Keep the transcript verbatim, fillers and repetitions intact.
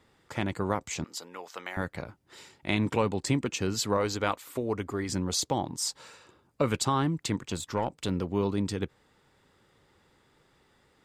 volcanic eruptions in North America, and global temperatures rose about four degrees in response. Over time, temperatures dropped and the world entered a